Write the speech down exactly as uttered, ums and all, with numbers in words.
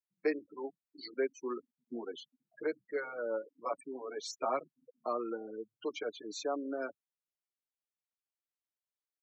pentru județul Mureș. Cred că va fi un restart al tot ceea ce înseamnă